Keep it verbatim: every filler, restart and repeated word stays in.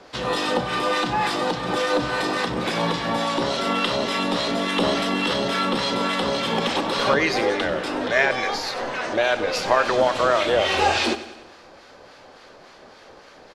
Crazy in there. Madness. Madness. Hard to walk around, yeah.